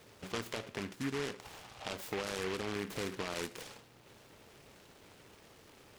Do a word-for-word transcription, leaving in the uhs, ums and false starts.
First off the computer, I swear it would only take like